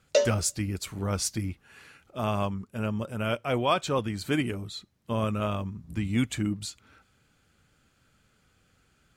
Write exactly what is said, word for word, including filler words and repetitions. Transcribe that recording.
dusty, it's rusty. Um, and I'm, and I, I watch all these videos on um, the YouTubes.